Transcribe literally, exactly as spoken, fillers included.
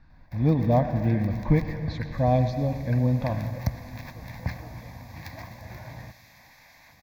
The little doctor gave him a quick, surprised look and went on.